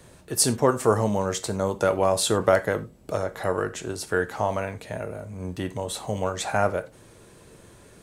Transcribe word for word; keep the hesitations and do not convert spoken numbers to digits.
It's important for homeowners to note that while sewer backup uh, coverage is very common in Canada, and indeed most homeowners have it,